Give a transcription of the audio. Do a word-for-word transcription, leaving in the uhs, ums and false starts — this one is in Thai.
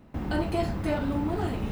อันนี้แกแกรู้เมื่อไหร่